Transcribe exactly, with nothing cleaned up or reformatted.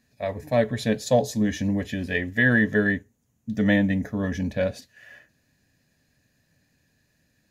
uh, with five percent salt solution, which is a very, very demanding corrosion test.